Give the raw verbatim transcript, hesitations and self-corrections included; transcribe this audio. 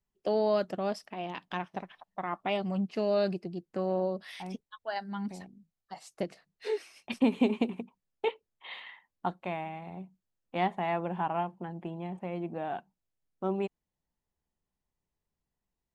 Itu terus kayak karakter-karakter apa yang muncul gitu-gitu. Jadi aku emang okay. invested. Oke, okay. Ya saya berharap nantinya saya juga meminta